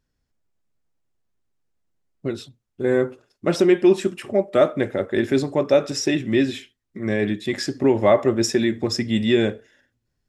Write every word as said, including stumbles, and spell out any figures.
Pois. É, mas também pelo tipo de contrato, né, cara? Ele fez um contrato de seis meses, né? Ele tinha que se provar para ver se ele conseguiria